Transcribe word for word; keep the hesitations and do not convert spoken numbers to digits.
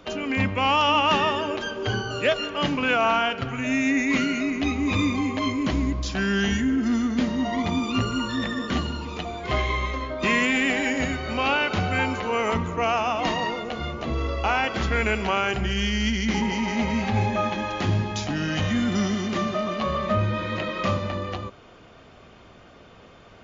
To me bowed, yet humbly I'd plead to you. If my friends were a crowd, I'd turn in my knee to you.